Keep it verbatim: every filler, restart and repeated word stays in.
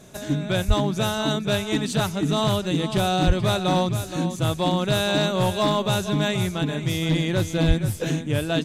به نازم به این شهزاده کربلا، سوار عقاب از میمنه میرسه. یه